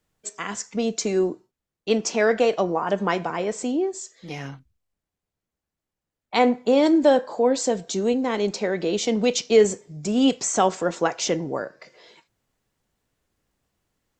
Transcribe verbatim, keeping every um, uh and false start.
asked me to interrogate a lot of my biases. Yeah. And in the course of doing that interrogation, which is deep self-reflection work,